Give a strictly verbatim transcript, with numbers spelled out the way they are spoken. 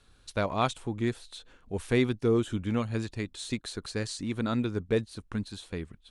Thou asked for gifts, or favored those who do not hesitate to seek success, even under the beds of princes' favorites.